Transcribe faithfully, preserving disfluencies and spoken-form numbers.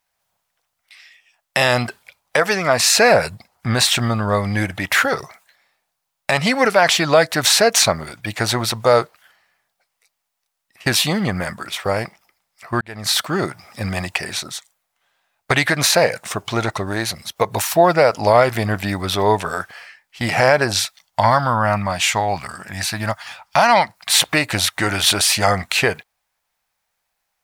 And everything I said, Mister Monroe knew to be true. And he would have actually liked to have said some of it because it was about his union members, right, who were getting screwed in many cases. But he couldn't say it for political reasons. But before that live interview was over, he had his arm around my shoulder and he said, you know, I don't speak as good as this young kid.